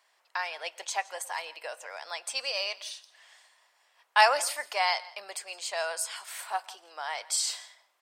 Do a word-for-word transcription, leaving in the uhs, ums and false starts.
I like the checklist that I need to go through. And like T B H, I always forget in between shows how fucking much